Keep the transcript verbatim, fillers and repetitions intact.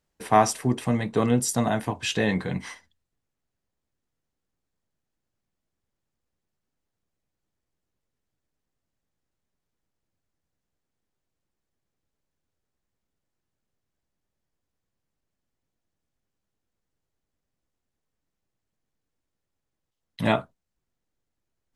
Fast Food von McDonald's dann einfach bestellen können. Ja.